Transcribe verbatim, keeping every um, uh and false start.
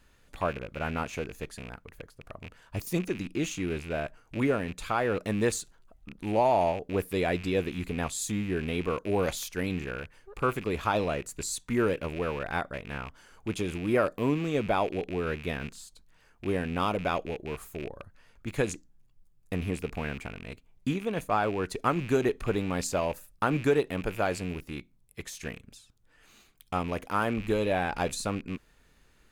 part of it, but I'm not sure that fixing that would fix the problem. I think that the issue is that we are entirely, and this law with the idea that you can now sue your neighbor or a stranger perfectly highlights the spirit of where we're at right now, which is we are only about what we're against. We are not about what we're for. Because, and here's the point I'm trying to make, even if I were to, I'm good at putting myself, I'm good at empathizing with the extremes. Um, like I'm good at, I've some,